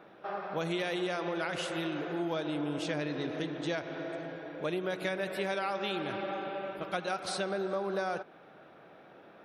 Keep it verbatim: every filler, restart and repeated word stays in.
وهي أيام العشر الأول من شهر ذي الحجة، ولمكانتها العظيمة فقد أقسم المولى